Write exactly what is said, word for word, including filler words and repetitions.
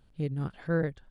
He had not heard